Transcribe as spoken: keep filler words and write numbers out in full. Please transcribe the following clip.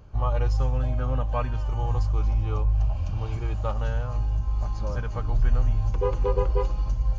Má R S O, on někde ho napálí do stromou, ono skoří, že jo? Tomu někde vytáhne a, a co? Se jde pak koupit nový.